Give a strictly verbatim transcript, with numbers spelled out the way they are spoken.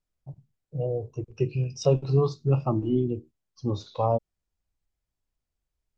É, ter, ter que sair com os meus, minha família, com os meus pais.